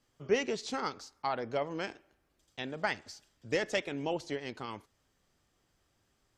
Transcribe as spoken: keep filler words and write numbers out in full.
The biggest chunks are the government and the banks. They're taking most of your income.